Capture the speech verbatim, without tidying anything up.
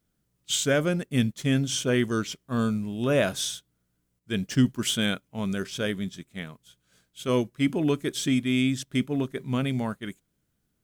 Seven in ten savers earn less than two percent on their savings accounts. So people look at C Ds, people look at money market accounts.